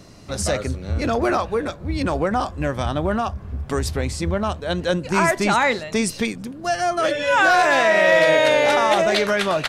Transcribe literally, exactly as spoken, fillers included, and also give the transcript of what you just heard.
A second, yeah. you know, we're not, we're not, you know, we're not Nirvana, we're not Bruce Springsteen, we're not, and and these these these people. Well, like, yeah. Oh, thank you very much.